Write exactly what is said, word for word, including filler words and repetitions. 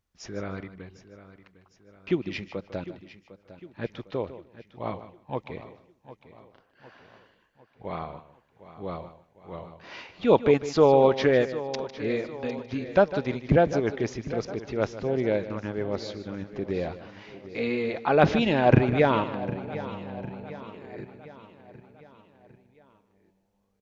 Considerata ribelle. Più di cinquanta anni. È tuttora. Wow, ok. Wow, wow, wow. Io penso, cioè, eh, di, intanto ti ringrazio per questa introspettiva storica e non ne avevo assolutamente idea. E alla fine arriviamo